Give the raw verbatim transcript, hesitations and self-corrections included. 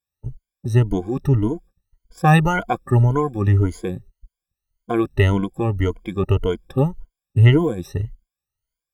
যে বহুতো লোক চাইবাৰ আক্ৰমণৰ বলি হৈছে আৰু তেওঁলোকৰ ব্যক্তিগত তথ্য হেৰুৱাইছে।